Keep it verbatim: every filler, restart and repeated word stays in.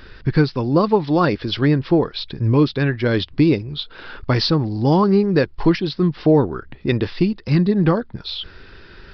because the love of life is reinforced in most energized beings by some longing that pushes them forward in defeat and in darkness.